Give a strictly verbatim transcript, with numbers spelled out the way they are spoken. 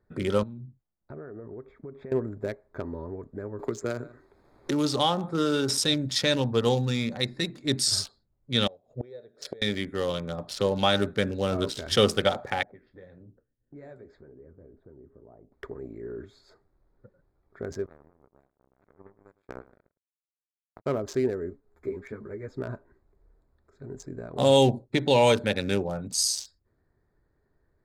beat him. I don't remember which what channel did that come on. What network was that? It was on the same channel, but only I think it's you know we had Xfinity growing up, so it might have been one of the okay. shows that got packaged in. Yeah, I have Xfinity. I've had Xfinity for like twenty years. I'm trying to say, I thought I've seen every game show, but I guess not. I didn't see that one. Oh, people are always making new ones.